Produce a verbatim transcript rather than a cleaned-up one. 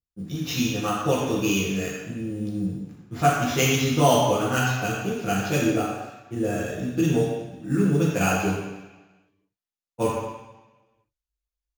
Il cinema porto game. Mhmm, infatti sei mesi dopo la nascita anche in Francia arriva il il primo lungometraggio por